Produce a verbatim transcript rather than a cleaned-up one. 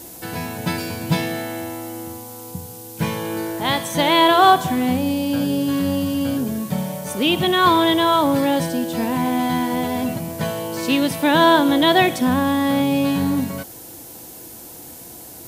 That sad old train, sleeping on an old rusty track. She was from another time.